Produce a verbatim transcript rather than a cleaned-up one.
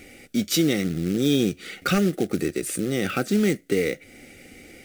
いちねんに韓国でですね、初めて